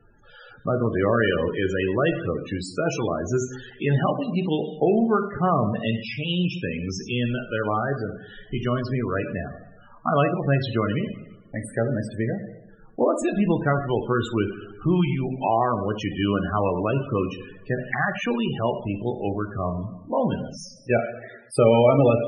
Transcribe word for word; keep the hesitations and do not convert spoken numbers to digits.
Michael DiOrio is a life coach who specializes in helping people overcome and change things in their lives, and he joins me right now. Hi, Michael. Thanks for joining me. Thanks, Kevin. Nice to be here. Well, let's get people comfortable first with who you are and what you do and how a life coach can actually help people overcome loneliness. Yeah. So I'm a life